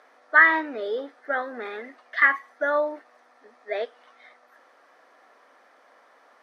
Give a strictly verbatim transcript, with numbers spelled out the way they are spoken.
Finally, Roman Catholic